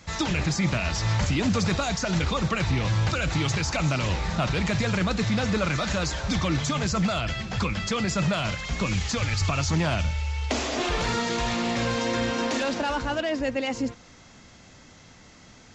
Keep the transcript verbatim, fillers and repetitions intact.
Tú necesitas cientos de packs al mejor precio. Precios de escándalo. Acércate al remate final de las rebajas de Colchones Aznar. Colchones Aznar. Colchones para soñar. Los trabajadores de Teleasistencia